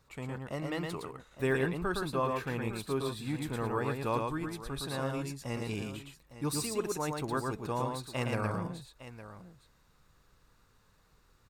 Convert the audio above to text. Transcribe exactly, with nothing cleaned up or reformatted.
trainer, and mentor. Their in-person dog training exposes you to an array of dog breeds, personalities, and age. You'll see what it's like to work with dogs and their owners.